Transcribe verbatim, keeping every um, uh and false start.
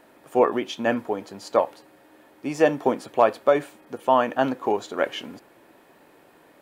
before it reached an endpoint and stopped. These endpoints apply to both the fine and the coarse directions.